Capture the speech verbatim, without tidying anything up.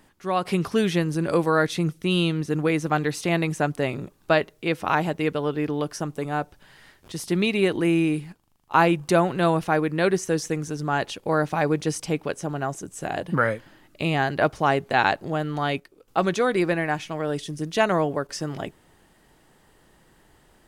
draw conclusions and overarching themes and ways of understanding something. But if I had the ability to look something up just immediately, I don't know if I would notice those things as much, or if I would just take what someone else had said right. and applied that, when like a majority of international relations in general works in like